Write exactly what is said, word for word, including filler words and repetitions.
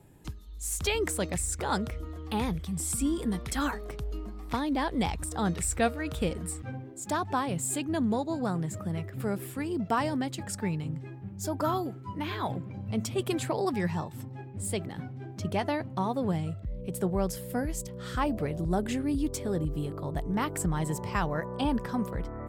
stinks like a skunk, and can see in the dark. Find out next on Discovery Kids. Stop by a Cigna mobile wellness clinic for a free biometric screening. So go, now, and take control of your health. Cigna. Together all the way. It's the world's first hybrid luxury utility vehicle that maximizes power and comfort